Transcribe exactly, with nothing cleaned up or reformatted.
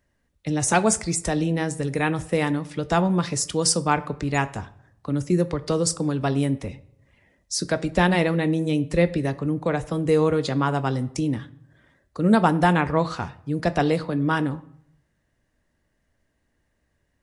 En las aguas cristalinas del gran océano flotaba un majestuoso barco pirata, conocido por todos como el Valiente. Su capitana era una niña intrépida con un corazón de oro llamada Valentina. Con una bandana roja y un catalejo en mano,